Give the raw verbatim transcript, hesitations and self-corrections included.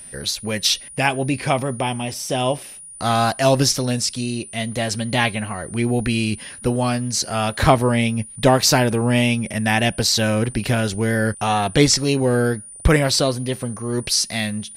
which that will be covered by myself, uh, Elvis Delinsky, and Desmond Dagenhart. We will be the ones uh, covering Dark Side of the Ring in that episode because we're uh, basically we're putting ourselves in different groups and